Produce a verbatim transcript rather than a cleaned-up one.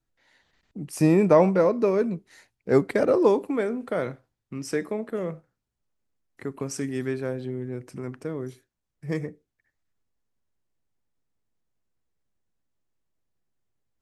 Sim, dá um belo doido. Eu que era louco mesmo, cara. Não sei como que eu, que eu consegui beijar a Júlia, eu te lembro até hoje.